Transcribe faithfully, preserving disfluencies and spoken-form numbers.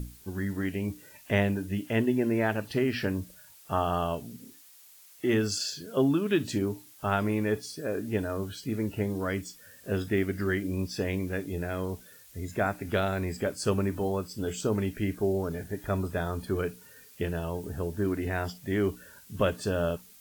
rereading, and the ending in the adaptation uh, is alluded to. I mean, it's, uh, you know, Stephen King writes as David Drayton, saying that, you know, he's got the gun, he's got so many bullets, and there's so many people, and if it comes down to it, you know, he'll do what he has to do. But uh,